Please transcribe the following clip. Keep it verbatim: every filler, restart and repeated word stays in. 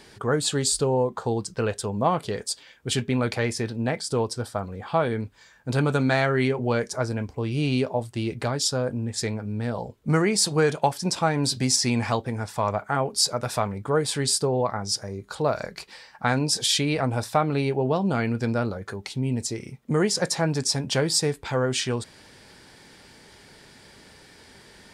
grocery store called the Little Market, which had been located next door to the family home, and her mother Mary worked as an employee of the Geyser Knitting Mill. Maurice would oftentimes be seen helping her father out at the family grocery store as a clerk, and she and her family were well known within their local community. Maurice attended Saint Joseph Parochial